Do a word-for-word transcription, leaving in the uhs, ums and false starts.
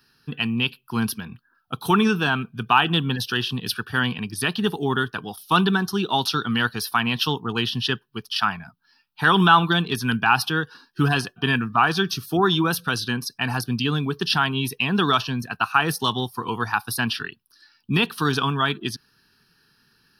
and Nick Glinsman. According to them, the Biden administration is preparing an executive order that will fundamentally alter America's financial relationship with China. Harold Malmgren is an ambassador who has been an advisor to four U S presidents and has been dealing with the Chinese and the Russians at the highest level for over half a century. Nick, for his own right, is